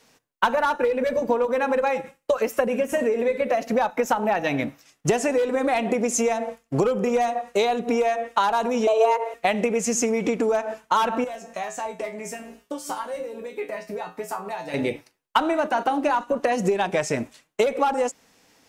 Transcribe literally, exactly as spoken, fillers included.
अगर आप रेलवे को खोलोगे ना मेरे भाई, तो इस तरीके से रेलवे के टेस्ट भी आपके सामने आ जाएंगे। जैसे रेलवे में एनटीपीसी है, ग्रुप डी है, एएलपी है, आरआरबी है, एनटीपीसी सीवीटी टू है, आरपीएस, एसआई टेक्नीशियन, तो सारे रेलवे के टेस्ट भी आपके सामने आ जाएंगे। अब मैं बताता हूं कि आपको टेस्ट देना कैसे है। एक बार जैसे